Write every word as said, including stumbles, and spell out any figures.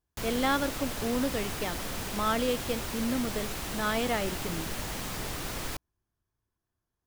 എല്ലാവർക്കും ഊണു കഴിക്കാം. മാളിയയ്ക്കൻ ഇന്നു മുതൽ നായരായിരിക്കുന്നു.